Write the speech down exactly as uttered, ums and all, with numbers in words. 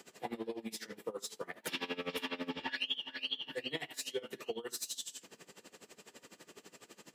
on the low E string first fret. Then next, you have the chorus